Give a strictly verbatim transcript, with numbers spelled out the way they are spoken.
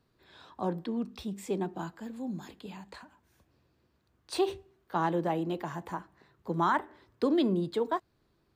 और दूध ठीक से न पाकर वो मर गया था। छी, कालुदाई ने कहा था, कुमार तुम इन नीचों का